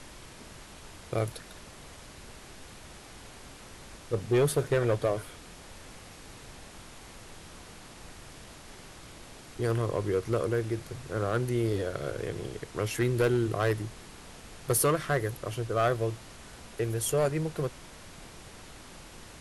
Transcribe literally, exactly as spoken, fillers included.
فهمتك. طب بيوصل كام لو تعرف؟ يا نهار ابيض، لا قليل جدا. انا عندي آه، يعني عشرين ده العادي. بس اقول لك حاجه عشان تبقى عارف برضه ان السرعه دي ممكن ما